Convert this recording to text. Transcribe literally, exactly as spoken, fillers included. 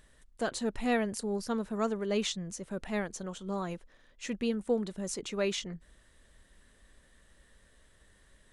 that her parents or some of her other relations, if her parents are not alive, should be informed of her situation.